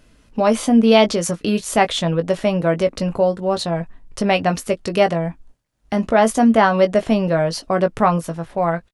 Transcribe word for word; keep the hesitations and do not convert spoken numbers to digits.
Moisten the edges of each section with the finger dipped in cold water to make them stick together, and press them down with the fingers or the prongs of a fork.